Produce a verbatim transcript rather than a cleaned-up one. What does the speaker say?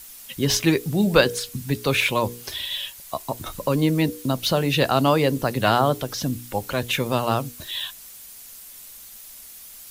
jestli vůbec by to šlo. Oni mi napsali, že ano, jen tak dál, tak jsem pokračovala.